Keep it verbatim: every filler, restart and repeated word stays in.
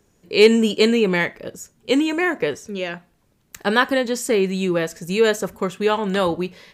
in the in the Americas. In the Americas. Yeah. I'm not going to just say the U S because the U S, of course, we all know we